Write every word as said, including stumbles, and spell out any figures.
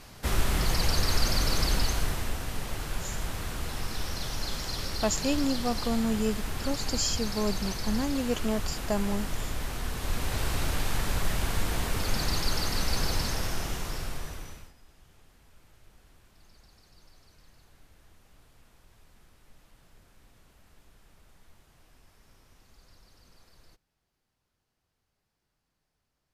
Последний вагон уедет просто сегодня, она не вернется домой.